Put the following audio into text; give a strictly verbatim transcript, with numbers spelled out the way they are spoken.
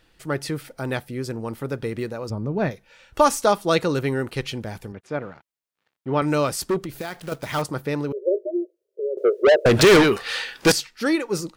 for my two uh, nephews and one for the baby that was on the way. Plus stuff like a living room, kitchen, bathroom, et cetera. You want to know a spoopy fact about the house my family was in? Yes, I do. The street it was